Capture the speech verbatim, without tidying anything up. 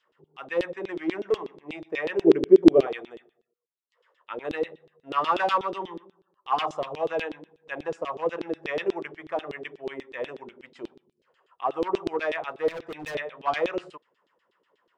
അദ്ദേഹത്തിന് വീണ്ടും നീ തേൻ കുടിപ്പിക്കുക എന്ന്. അങ്ങനെ നാലാമതും ആ സഹോദരൻ തന്റെ സഹോദരന് തേൻ കുടിപ്പിക്കാൻ വേണ്ടി പോയി തേൻ കുടിപ്പിച്ചു. അതോടുകൂടെ അദ്ദേഹത്തിന്റെ വയറ്